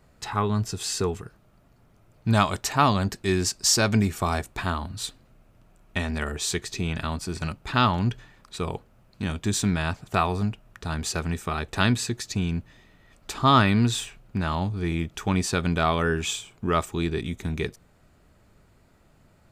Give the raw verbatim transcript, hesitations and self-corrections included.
talents of silver. Now, a talent is seventy-five pounds, and there are sixteen ounces in a pound. So, you know, do some math. one thousand times seventy-five times sixteen times, now, the twenty-seven dollars roughly that you can get.